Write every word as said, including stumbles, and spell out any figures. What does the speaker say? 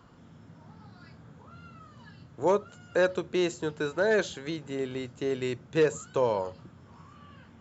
Вот эту песню ты знаешь, видели теле песто?